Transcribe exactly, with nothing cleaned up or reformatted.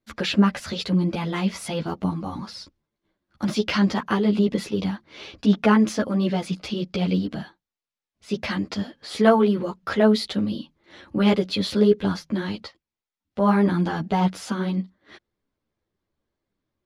Geschmacksrichtungen der Lifesaver-Bonbons. Und sie kannte alle Liebeslieder, die ganze Universität der Liebe. Sie kannte Slowly Walk Close to Me, Where Did You Sleep Last Night, Born Under a Bad Sign